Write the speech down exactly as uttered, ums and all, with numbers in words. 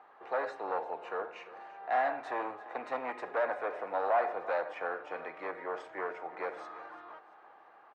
Place the local church, and to continue to benefit from the life of that church and to give your spiritual gifts